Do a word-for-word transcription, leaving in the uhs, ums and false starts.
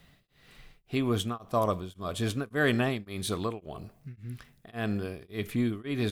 he was not thought of as much. His very name means a little one. Mm-hmm. And uh, if you read his